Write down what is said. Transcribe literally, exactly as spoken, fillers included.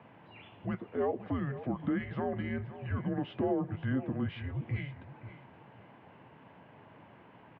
Without food for days on end, you're going to starve to death unless you eat.